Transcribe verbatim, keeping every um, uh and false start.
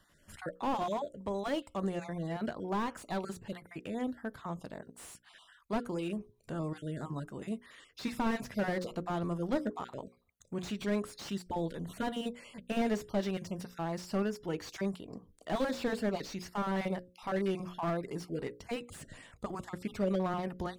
After all, Blake, on the other hand, lacks Ella's pedigree and her confidence. Luckily, though really unluckily, she finds courage at the bottom of a liquor bottle. When she drinks, she's bold and funny, and as pledging intensifies, so does Blake's drinking. Ella assures her that she's fine, partying hard is what it takes, but with her future on the line, Blake